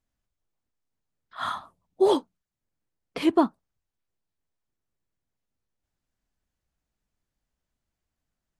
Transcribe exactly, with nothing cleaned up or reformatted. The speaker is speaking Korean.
오, 대박.